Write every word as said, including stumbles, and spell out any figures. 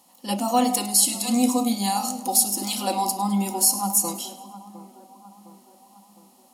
La parole est à Monsieur Denis Robiliard pour soutenir l'amendement numéro cent vingt-cinq.